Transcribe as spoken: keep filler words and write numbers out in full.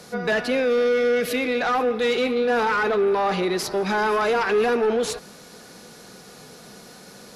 في الأرض إلا على الله رزقها ويعلم مستقبلها